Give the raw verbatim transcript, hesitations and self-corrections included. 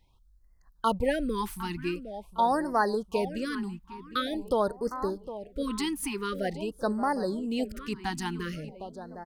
ਅਬਰਾਮੌਫ ਵਰਗੇ ਆਉਣ ਵਾਲੇ ਕੈਦੀਆਂ ਨੂੰ ਆਮ ਤੌਰ ਉੱਤੇ ਭੋਜਨ ਸੇਵਾ ਵਰਗੇ ਕੰਮਾਂ ਲਈ ਨਿਯੁਕਤ ਕੀਤਾ ਜਾਂਦਾ ਹੈ।